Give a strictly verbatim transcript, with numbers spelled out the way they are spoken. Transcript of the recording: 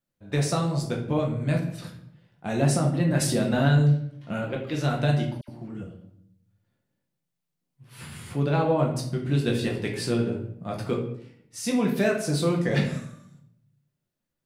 décence de ne pas mettre à l'Assemblée nationale un représentant des coucous, là. Il faudrait avoir un petit peu plus de fierté que ça, là. En tout cas, si vous le faites, c'est sûr que